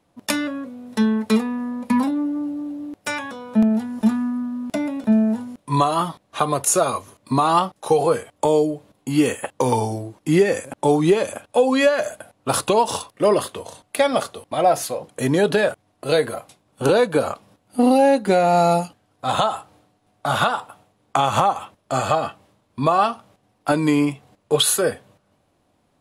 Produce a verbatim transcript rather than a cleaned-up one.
מה המצב? מה קורה? Oh yeah. Oh yeah. Oh yeah. Oh yeah. לחתוך? לא לחתוך. כן לחתוך. מה לעשות? איני יודע. רגע. רגע. רגע. אהה. אהה. אהה. אהה. מה אני עושה?